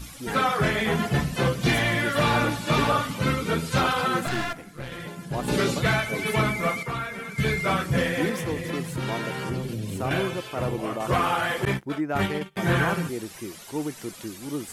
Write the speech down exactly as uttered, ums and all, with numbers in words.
The rain, so cheer us on through the sun. Saskatchewan Roughriders is our name. சமூக பரவலூடாக புதிதாக பதினாறு பேருக்கு Covid தொற்று உறுதி